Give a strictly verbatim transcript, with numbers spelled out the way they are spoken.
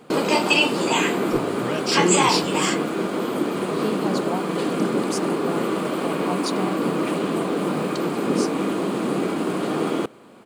부탁드립니다. 감사합니다. He has walked the lips of life, outstanding.